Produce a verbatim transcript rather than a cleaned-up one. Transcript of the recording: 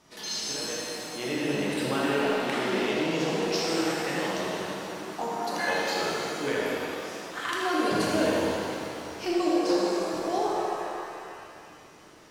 예린이는 그만해요. 예린이서 외출을 할 때는 언제예요? 없죠. 없어요. 왜요? 한 번 외출을 행복을 적어놓고